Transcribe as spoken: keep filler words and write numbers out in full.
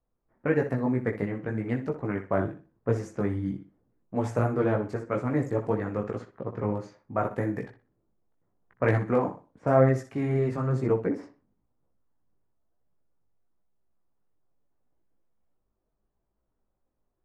Pero ya tengo mi pequeño emprendimiento con el cual pues estoy mostrándole a muchas personas y estoy apoyando a otros, a otros bartenders. Por ejemplo, ¿sabes qué son los siropes?